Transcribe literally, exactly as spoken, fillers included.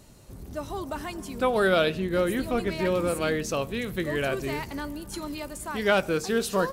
The hole behind you. Don't worry about it, Hugo. You fucking deal with that by yourself. You can figure it out, dude. And I'll meet you on the other side. You got this. You're a smart